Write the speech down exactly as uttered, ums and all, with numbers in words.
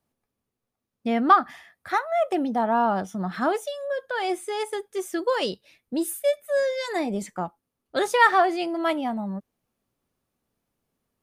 で、ま、考えてみたら、そのハウジングと エスエス ってすごい密接じゃないですか。私はハウジングマニアなの